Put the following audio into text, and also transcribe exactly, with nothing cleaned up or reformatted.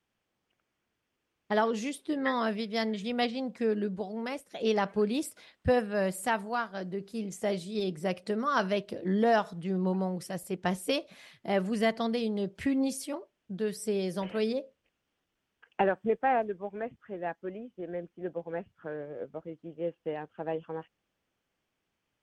Alors justement, euh, Viviane, j'imagine que le bourgmestre et la police peuvent euh, savoir de qui il s'agit exactement avec l'heure du moment où ça s'est passé. Euh, vous attendez une punition de ces employés? Alors, ce n'est pas le bourgmestre et la police, et même si le bourgmestre, euh, Boris Vivier, fait un travail remarquable